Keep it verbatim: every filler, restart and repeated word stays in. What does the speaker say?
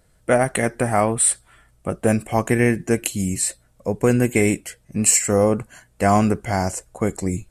back at the house, but then pocketed the keys, opened the gate, and strode down the path quickly.